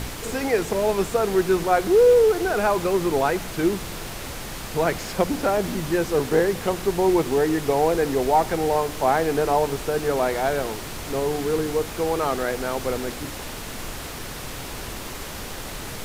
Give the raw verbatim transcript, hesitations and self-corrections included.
Sing it, so all of a sudden we're just like, woo, isn't that how it goes in life too? Like sometimes you just are very comfortable with where you're going and you're walking along fine, and then all of a sudden you're like, I don't know really what's going on right now, but I'm going to keep